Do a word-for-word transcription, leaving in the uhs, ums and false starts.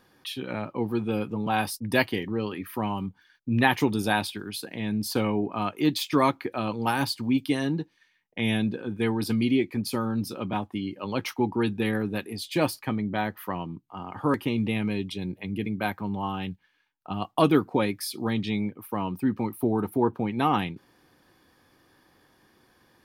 uh, over the, the last decade, really, from natural disasters. And so uh, it struck uh, last weekend, and there was immediate concerns about the electrical grid there that is just coming back from uh, hurricane damage and, and getting back online. Uh, other quakes ranging from three point four to four point nine.